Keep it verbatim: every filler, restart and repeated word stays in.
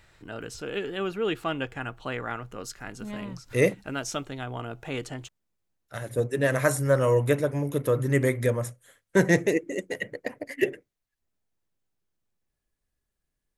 notice. So it, it was really fun to kind of play around with those kinds of yeah. things. ايه And that's something I want to pay attention. هتوديني؟ انا حاسس ان انا لو جيت لك ممكن توديني بيجا مثلا.